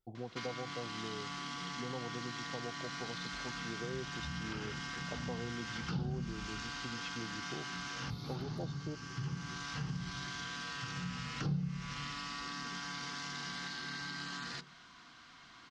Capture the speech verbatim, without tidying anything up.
augmenter davantage le, le nombre de médicaments qu'on pourra se procurer, tout ce qui est appareils médicaux, les, les dispositifs médicaux. Donc je pense que